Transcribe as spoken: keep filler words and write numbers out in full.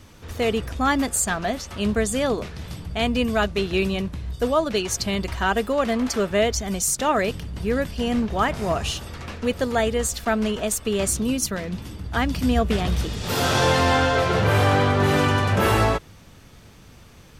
thirty Climate Summit in Brazil. And in rugby union, the Wallabies turned to Carter Gordon to avert an historic European whitewash. With the latest from the S B S Newsroom, I'm Camille Bianchi.